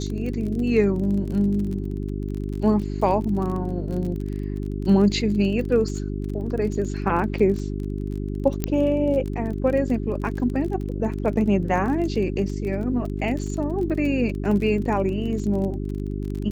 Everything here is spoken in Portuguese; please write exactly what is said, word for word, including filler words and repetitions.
existiria um, um, uma forma, um, um antivírus contra esses hackers, porque, é, por exemplo, a campanha da, da fraternidade esse ano é sobre ambientalismo